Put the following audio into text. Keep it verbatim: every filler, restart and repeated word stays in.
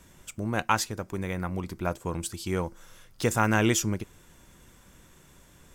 ας πούμε, άσχετα που είναι ένα multi-platform στοιχείο, και θα αναλύσουμε και